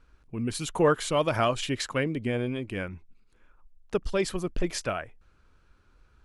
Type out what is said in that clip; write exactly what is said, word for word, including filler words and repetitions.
When Missus Cork saw the house, she exclaimed again and again, "The place was a pigsty."